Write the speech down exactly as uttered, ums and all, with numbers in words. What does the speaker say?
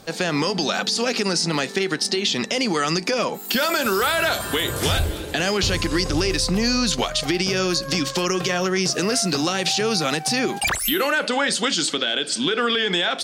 F M mobile app so I can listen to my favorite station anywhere on the go. Coming right up. Wait, what? And I wish I could read the latest news, watch videos, view photo galleries, and listen to live shows on it too. You don't have to waste wishes for that. It's literally in the app